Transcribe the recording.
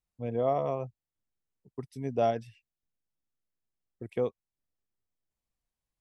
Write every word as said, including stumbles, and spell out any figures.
Melhor oportunidade. Porque eu